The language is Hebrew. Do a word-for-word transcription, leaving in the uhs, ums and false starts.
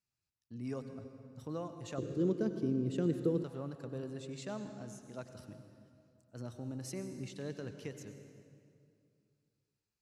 להיות בה. אנחנו לא ישר פותרים אותה, כי אם ישר נפתור אותה ולא נקבל את זה שהיא שם, אז היא רק תחמיר. אז אנחנו מנסים להשתלט על הקצב.